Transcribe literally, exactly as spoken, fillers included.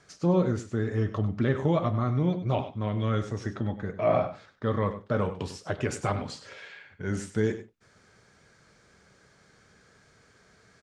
Esto, este, eh, complejo a mano, no, no, no es así como que, ah, qué horror, pero pues aquí estamos. Este,